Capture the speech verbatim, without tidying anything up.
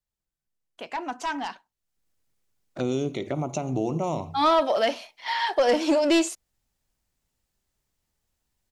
Kẻ cắp mặt trăng à? Ừ, kể cả mặt trăng bốn đó. Ờ, bộ đấy bộ đấy mình cũng đi